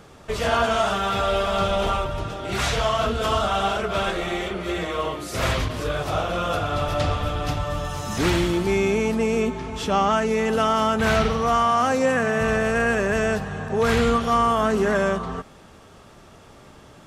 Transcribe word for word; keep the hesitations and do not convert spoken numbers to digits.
بيميني شايل انا الرايه والغايه